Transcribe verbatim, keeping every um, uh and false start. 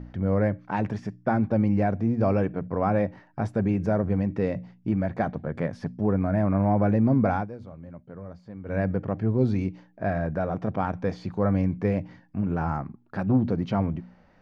ultime ore altri settanta miliardi di dollari per provare a stabilizzare ovviamente il mercato, perché seppure non è una nuova Lehman Brothers, o almeno per ora sembrerebbe proprio così, eh, dall'altra parte sicuramente la caduta, diciamo, di